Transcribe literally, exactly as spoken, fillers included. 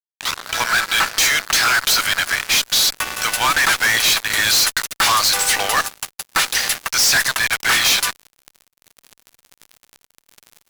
implemented two types of innovations. The one innovation is a composite floor. The second innovation